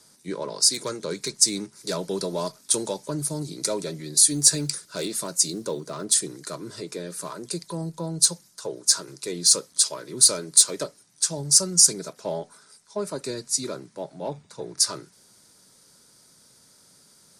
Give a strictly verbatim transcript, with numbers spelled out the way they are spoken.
與俄羅斯軍隊激戰。有報道話，中國軍方研究人員宣稱喺發展導彈傳感器嘅反激光光速塗層技術材料上取得創新性嘅突破，開發嘅智能薄膜塗層